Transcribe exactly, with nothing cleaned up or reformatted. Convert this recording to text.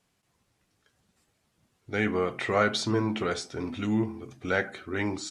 They were tribesmen dressed in blue with black rings.